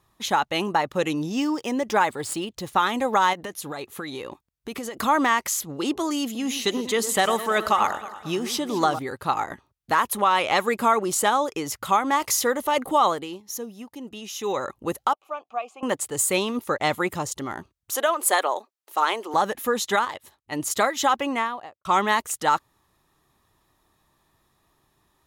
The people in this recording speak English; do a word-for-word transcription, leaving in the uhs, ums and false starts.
shopping by putting you in the driver's seat to find a ride that's right for you. Because at CarMax, we believe you shouldn't just settle for a car. You should love your car. That's why every car we sell is CarMax certified quality, so you can be sure with upfront pricing that's the same for every customer. So don't settle. Find love at first drive and start shopping now at CarMax dot com.